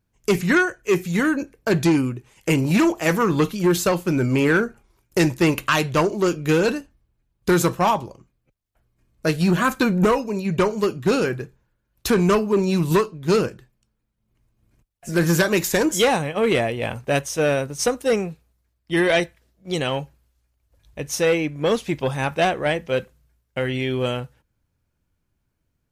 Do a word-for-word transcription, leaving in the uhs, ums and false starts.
If you're if you're a dude and you don't ever look at yourself in the mirror and think, I don't look good, there's a problem. Like, you have to know when you don't look good to know when you look good. Does that make sense? Yeah. Oh, yeah, yeah. That's uh, that's something you're, I, you know, I'd say most people have that, right? But are you, uh,